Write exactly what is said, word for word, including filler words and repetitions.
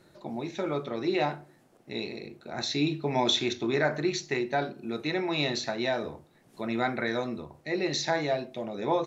como hizo el otro día, eh, así como si estuviera triste y tal, lo tiene muy ensayado con Iván Redondo. Él ensaya el tono de voz,